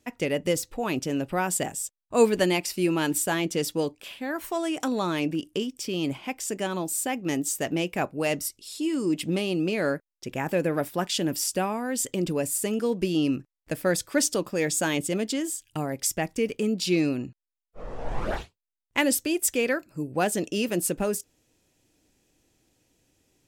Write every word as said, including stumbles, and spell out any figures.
expected at this point in the process. Over the next few months, scientists will carefully align the eighteen hexagonal segments that make up Webb's huge main mirror to gather the reflection of stars into a single beam. The first crystal-clear science images are expected in June. And a speed skater who wasn't even supposed